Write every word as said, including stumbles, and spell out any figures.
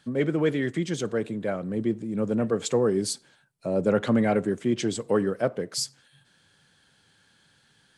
maybe the way that your features are breaking down, maybe the, you know, the number of stories uh, that are coming out of your features or your epics.